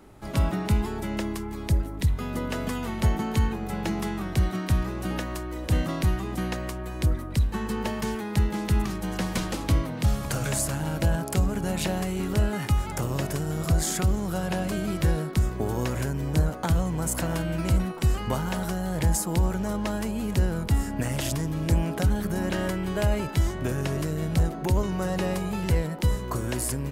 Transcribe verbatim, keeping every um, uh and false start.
Тұрса да торда жайлы, тодығыз жол қарайды. Орынны алмасқанмен бағырыс орнамайды. Мәжнүннің тағдырындай бөлініп болма ләйлі, көзің